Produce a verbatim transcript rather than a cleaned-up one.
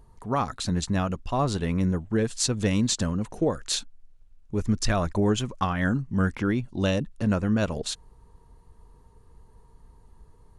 rocks and is now depositing in the rifts of veined stone of quartz, with metallic ores of iron, mercury, lead, and other metals.